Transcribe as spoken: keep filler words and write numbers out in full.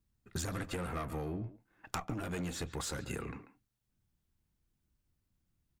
Zavrtěl hlavou a unaveně se posadil.